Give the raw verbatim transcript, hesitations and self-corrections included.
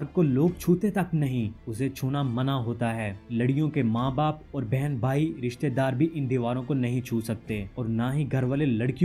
को लोग छूते तक नहीं, उसे छूना मना होता है। लड़कियों के माँ बाप और बहन भाई रिश्तेदार भी इन दीवारों को नहीं छू सकते और ना ही घर वाले लड़कियों